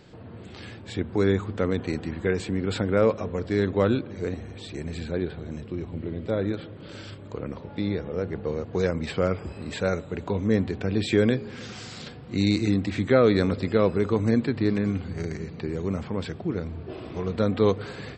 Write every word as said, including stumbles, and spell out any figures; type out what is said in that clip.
se puede justamente identificar ese microsangrado, a partir del cual, eh, si es necesario, se hacen estudios complementarios, colonoscopías, ¿verdad?, que puedan visualizar precozmente estas lesiones, y identificado y diagnosticado precozmente tienen, eh, este, de alguna forma se curan. Por lo tanto,